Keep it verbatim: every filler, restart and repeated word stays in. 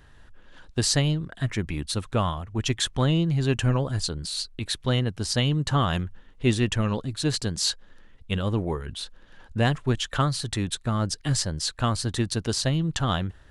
The same attributes of God which explain His eternal essence explain at the same time His eternal existence. In other words, that which constitutes God's essence constitutes at the same time